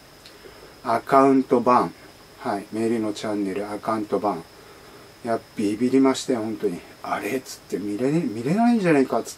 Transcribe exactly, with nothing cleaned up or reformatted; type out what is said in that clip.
アカウントバン。はい。メリのチャンネルアカウントバン。いや、ビビりましたよ、本当に。あれっつって見れね、見れないんじゃないかっつっ